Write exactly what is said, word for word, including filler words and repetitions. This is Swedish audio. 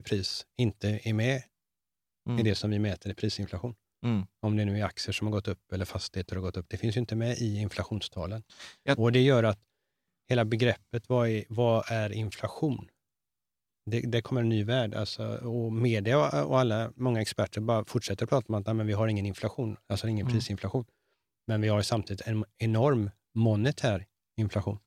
pris inte är med mm. i det som vi mäter i prisinflation. Mm. Om det nu är aktier som har gått upp eller fastigheter har gått upp. Det finns ju inte med i inflationstalen. Jag... Och det gör att hela begreppet, vad är, vad är inflation? Det, det kommer en ny värld. Alltså, och media och alla, många experter bara fortsätter prata om att nej, men vi har ingen inflation, alltså ingen mm. prisinflation. Men vi har samtidigt en enorm monetär inflation.